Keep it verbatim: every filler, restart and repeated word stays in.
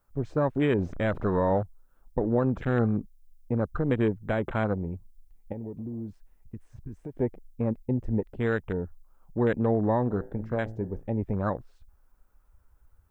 For self is, after all, but one term in a primitive dichotomy, and would lose its specific and intimate character were it no longer contrasted with anything else.